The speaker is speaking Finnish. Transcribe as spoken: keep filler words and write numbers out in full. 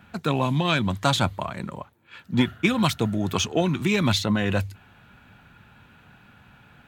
ajatellaan maailman tasapainoa, niin ilmastonmuutos on viemässä meidät